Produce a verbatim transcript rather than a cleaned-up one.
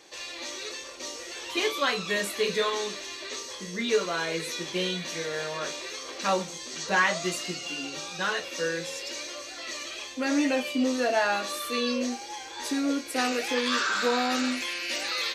Kids like this, they don't realize the danger or how bad this could be. Not at first. Let me know if you move that I've seen two times actually one